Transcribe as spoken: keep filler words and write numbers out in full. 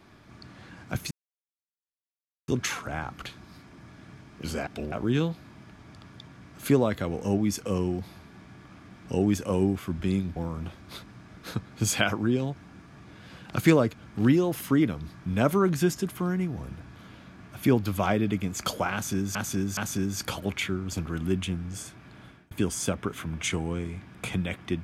I feel trapped. Is that real? I feel like I will always owe, always owe for being born. Is that real? I feel like real freedom never existed for anyone. I feel divided against classes, classes, classes, cultures, and religions. I feel separate from joy, connected